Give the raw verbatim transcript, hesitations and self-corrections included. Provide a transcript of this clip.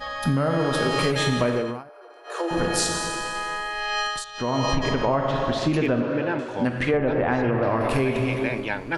The murder was occasioned by the arrival of culprits. A strong picket of archers preceded them and appeared at the angle of the arcade.